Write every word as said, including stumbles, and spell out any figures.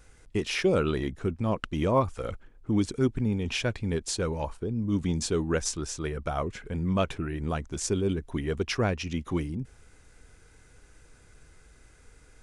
It surely could not be Arthur, who was opening and shutting it so often, moving so restlessly about, and muttering like the soliloquy of a tragedy queen.